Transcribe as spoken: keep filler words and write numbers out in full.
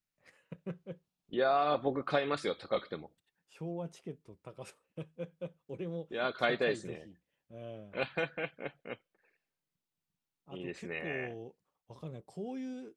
いやー、僕買いますよ、高くても。昭和チケット高そう。俺もいやー、買いたい買いたい、ですね。ぜひ。うん。あいいですと結ね。構、わかんない。こういう